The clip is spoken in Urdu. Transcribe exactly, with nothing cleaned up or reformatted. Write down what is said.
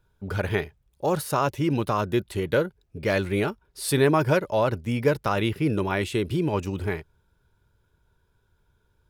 گھر ہیں اور ساتھ ہی متعدد تھیٹر، گیلریاں، سنیما گھر اور دیگر تاریخی نمائشیں بھی موجود ہیں۔